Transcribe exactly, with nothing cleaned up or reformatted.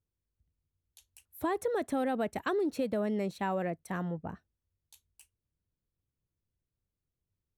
Fatima Taura ba ta amince da wannan shawarar tamu ba.